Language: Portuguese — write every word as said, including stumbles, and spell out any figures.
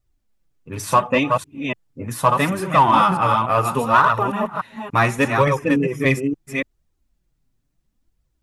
Ele só tem, ele só temos então a, a, as do mapa, né? Mas depois que ele fez